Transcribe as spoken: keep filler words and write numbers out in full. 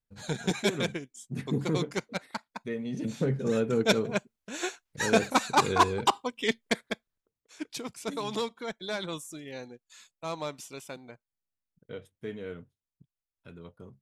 Okuyorum. Evet. Oku oku. Deneyeceğim bakalım, hadi bakalım. Evet. E, Okey. Çok sen onu oku, helal olsun yani. Tamam abi, sıra sende. evet, deniyorum. Hadi bakalım.